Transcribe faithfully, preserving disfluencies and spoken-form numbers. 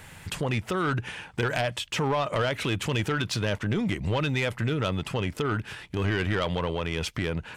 twenty-third, they're at Toronto, or actually the twenty-third, it's an afternoon game. One in the afternoon on the twenty-third. You'll hear it here on one oh one E S P N